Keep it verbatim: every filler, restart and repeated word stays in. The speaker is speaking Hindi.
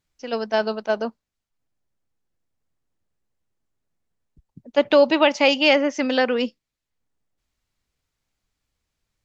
चलो बता दो बता दो। तो टोपी परछाई की ऐसे सिमिलर हुई।